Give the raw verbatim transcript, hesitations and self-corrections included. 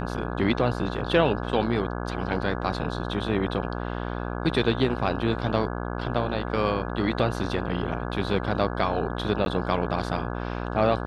是有一段时间，虽然我说没有常常在大城市，就是有一种会觉得厌烦，就是看到看到那个有一段时间而已啦，就是看到高就是那种高楼大厦，然后